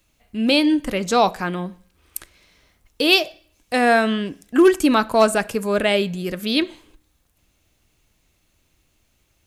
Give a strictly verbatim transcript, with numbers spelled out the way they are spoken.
mentre giocano. E um, l'ultima cosa che vorrei dirvi